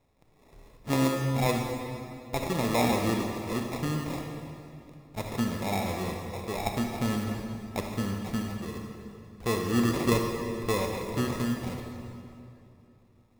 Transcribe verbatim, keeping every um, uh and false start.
leadership, for our institutions,